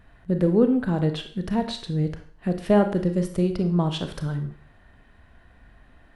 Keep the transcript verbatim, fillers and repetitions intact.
but the wooden cottage attached to it had felt the devastating march of time.